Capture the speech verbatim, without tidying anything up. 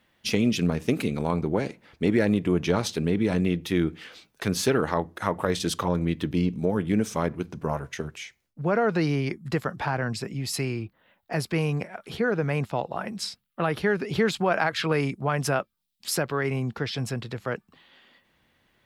change in my thinking along the way. Maybe I need to adjust, and maybe I need to consider how, how Christ is calling me to be more unified with the broader church. What are the different patterns that you see as being, here are the main fault lines? Or like, here, here's what actually winds up separating Christians into different